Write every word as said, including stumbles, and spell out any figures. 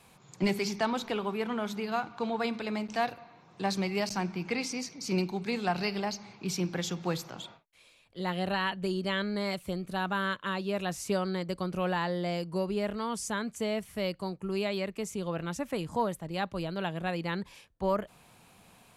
Necesitamos que el Gobierno nos diga cómo va a implementar las medidas anticrisis sin incumplir las reglas y sin presupuestos. La guerra de Irán centraba ayer la sesión de control al gobierno. Sánchez concluía ayer que si gobernase Feijóo estaría apoyando la guerra de Irán por